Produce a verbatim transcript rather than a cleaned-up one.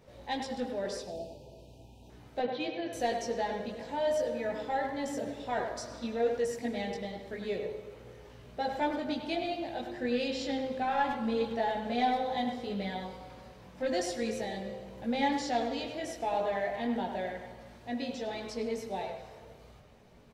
and to divorce her. But Jesus said to them, "Because of your hardness of heart, he wrote this commandment for you. But from the beginning of creation, God made them male and female. For this reason, a man shall leave his father and mother and be joined to his wife,